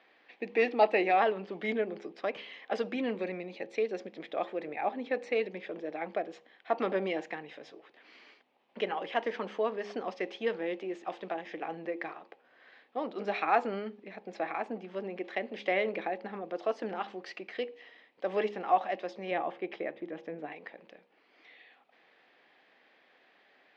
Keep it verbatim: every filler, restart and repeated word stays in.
mit Bildmaterial und so Bienen und so Zeug. Also Bienen wurde mir nicht erzählt, das mit dem Storch wurde mir auch nicht erzählt, da bin ich schon sehr dankbar, das hat man bei mir erst gar nicht versucht. Genau, ich hatte schon Vorwissen aus der Tierwelt, die es auf dem Bayerischen Lande gab. Ja, und unsere Hasen, wir hatten zwei Hasen, die wurden in getrennten Ställen gehalten, haben aber trotzdem Nachwuchs gekriegt. Da wurde ich dann auch etwas näher aufgeklärt, wie das denn sein könnte.